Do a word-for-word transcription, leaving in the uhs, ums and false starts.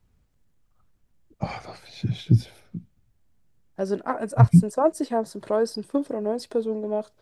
Ah, darf ich, ich, Also in, ach- als achtzehn zwanzig haben es in Preußen fünfhundertneunzig Personen gemacht.